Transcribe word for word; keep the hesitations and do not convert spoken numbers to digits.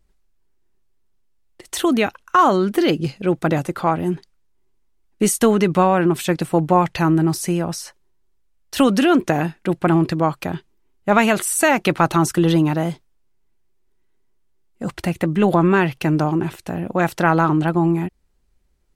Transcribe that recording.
Det trodde jag aldrig, ropade jag till Karin. Vi stod i baren och försökte få bartendern att se oss. Trodde du inte? Ropade hon tillbaka. Jag var helt säker på att han skulle ringa dig. Jag upptäckte blåmärken dagen efter och efter alla andra gånger.